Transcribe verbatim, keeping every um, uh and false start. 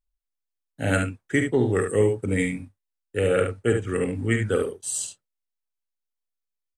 and people were opening their bedroom windows.